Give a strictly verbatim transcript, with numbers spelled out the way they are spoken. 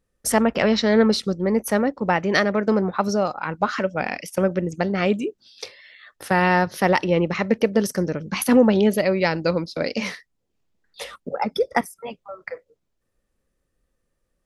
سمك قوي عشان انا مش مدمنه سمك، وبعدين انا برضو من محافظه على البحر، فالسمك بالنسبه لنا عادي. ف... فلا يعني بحب الكبده الاسكندراني، بحسها مميزه قوي عندهم شويه. واكيد اسماك ممكن.